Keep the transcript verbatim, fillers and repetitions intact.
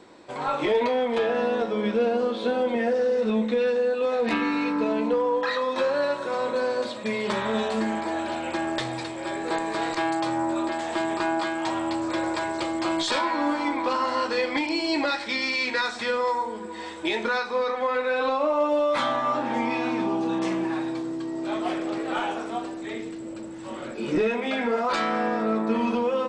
Tiene miedo y de ese miedo que lo habita y no lo deja respirar. Solo invade mi imaginación mientras duermo en el olvido. Y de mi mar todo